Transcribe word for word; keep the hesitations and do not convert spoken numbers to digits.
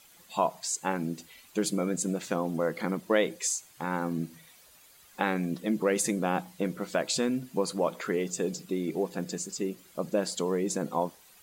pops, and there's moments in the film where it kind of breaks. Um, and embracing that imperfection was what created the authenticity of their stories and of